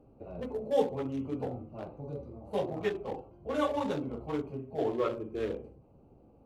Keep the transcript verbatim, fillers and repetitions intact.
はい、でここを取りに行くと、はい、ポケットのそうポケット俺は王者の時はこれ結構言われてて